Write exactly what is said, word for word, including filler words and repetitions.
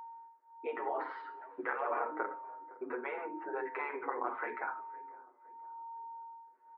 It was the levanter, the wind that came from Africa.